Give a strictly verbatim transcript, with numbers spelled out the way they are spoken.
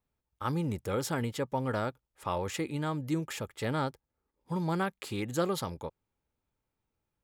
आमी नितळसाणीच्या पंगडाक फावशें इनाम दिवंक शकचे नात म्हूण मनाक खेद जालो सामको.